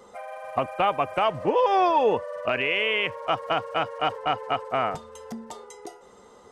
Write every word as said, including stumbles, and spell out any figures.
हक्का बक्का बू। अरे